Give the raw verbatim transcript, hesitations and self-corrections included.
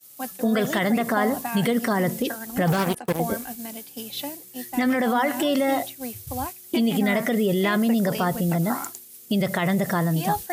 உங்கள் கடந்த கால நிகழ்காலத்தை பிரபாவிக்கிறது. நம்மளோட வாழ்க்கையில இன்னைக்கு நடக்கிறது எல்லாமே நீங்க பாத்தீங்கன்னா இந்த கடந்த காலம் தான்.